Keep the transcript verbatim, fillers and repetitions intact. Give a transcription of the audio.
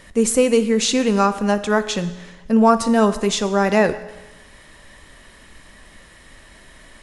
They say they hear shooting off in that direction and want to know if they shall ride out.